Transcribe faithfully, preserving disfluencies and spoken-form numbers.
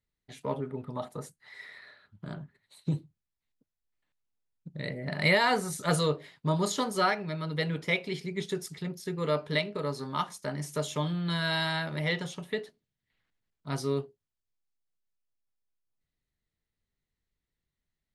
Sportübung gemacht hast. Ja. Ja, ja, es ist, also man muss schon sagen, wenn man, wenn du täglich Liegestützen, Klimmzüge oder Plank oder so machst, dann ist das schon, äh, hält das schon fit. Also